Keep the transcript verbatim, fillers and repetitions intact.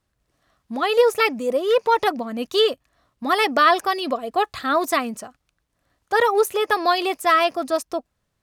मैले उसलाई धेरै पटक भनेँ कि मलाई बाल्कनी भएको ठाउँ चाहिन्छ, तर उसले त मैले चाहेको जस्तो